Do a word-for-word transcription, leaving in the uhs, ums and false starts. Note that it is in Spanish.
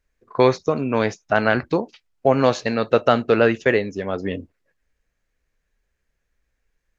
costo no es tan alto o no se nota tanto la diferencia más bien.